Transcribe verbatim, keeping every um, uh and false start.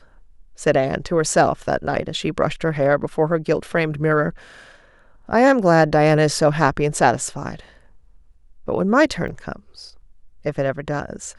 said Anne to herself that night as she brushed her hair before her gilt-framed mirror. "I am glad Diana is so happy and satisfied. But when my turn comes, if it ever does,